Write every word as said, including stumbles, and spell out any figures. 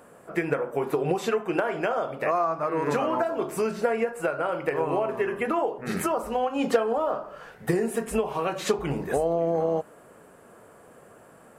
ってんだろうこいつ面白くないなみたいな、あなるほど冗談の通じないやつだなみたいに思われてるけど、うん、実はそのお兄ちゃんは伝説のハガキ職人です。